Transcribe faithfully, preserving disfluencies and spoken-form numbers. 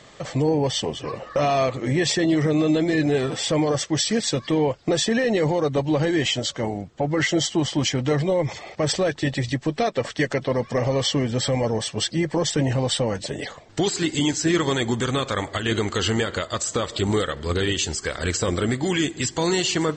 нового созыва. А если они уже намерены самораспуститься, то население города Благовещенского по большинству случаев должно послать этих депутатов, те, которые проголосуют за самороспуск, и просто не голосовать за них. После инициированной губернатором Олегом Кожемяко отставки мэра Благовещенска Александра Мигули, исполняющим